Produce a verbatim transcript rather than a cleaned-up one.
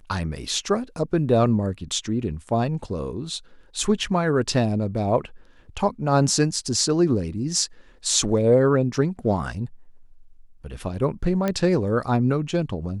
I may strut up and down Market Street in fine clothes, switch my rattan about, talk nonsense to silly ladies, swear and drink wine. But if I don't pay my tailor, I'm no gentleman.